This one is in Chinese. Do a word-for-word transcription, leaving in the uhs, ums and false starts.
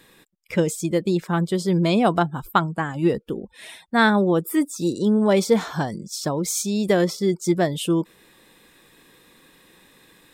可惜的地方就是没有办法放大阅读。那我自己因为是很熟悉的是纸本书，